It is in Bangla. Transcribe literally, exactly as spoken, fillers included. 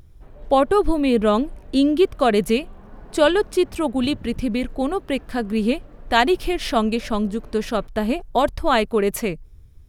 পটভূমির রং ইঙ্গিত করে যে চলচ্চিত্রগুলি পৃথিবীর কোনও প্রেক্ষাগৃহে তারিখের সঙ্গে সংযুক্ত সপ্তাহে অর্থ আয় করেছে।